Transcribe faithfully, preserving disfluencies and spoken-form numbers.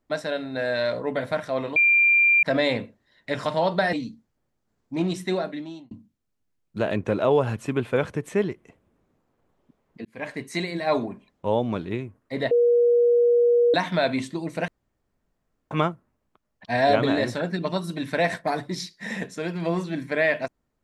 مثلا آه، ربع فرخه ولا نص. تمام. الخطوات بقى دي، مين يستوي قبل مين؟ لا، انت الاول هتسيب الفراخ تتسلق. الفراخ تتسلق الاول؟ اه، امال ايه؟ ايه ده؟ لحمه بيسلقوا الفراخ؟ لحمه. آه، يا عم ايوه. بال- صينيه البطاطس بالفراخ معلش. صينيه البطاطس بالفراخ.